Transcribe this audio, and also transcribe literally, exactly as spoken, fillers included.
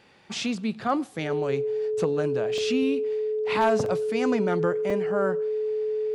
She's become family to Linda. She has a family member in her